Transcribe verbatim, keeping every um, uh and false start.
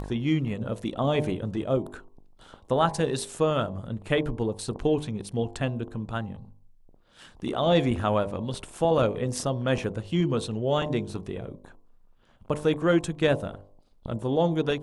the union of the ivy and the oak. The latter is firm and capable of supporting its more tender companion. The ivy, however, must follow in some measure the humours and windings of the oak. But they grow together, and the longer they